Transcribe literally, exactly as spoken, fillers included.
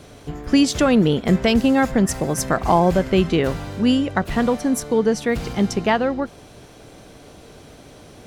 Please join me in thanking our principals for all that they do. We are Pendleton School District, and together we're